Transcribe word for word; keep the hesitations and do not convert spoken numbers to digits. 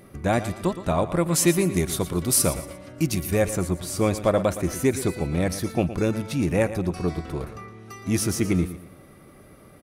Dade total para você vender sua produção e diversas opções para abastecer seu comércio comprando direto do produtor. Isso significa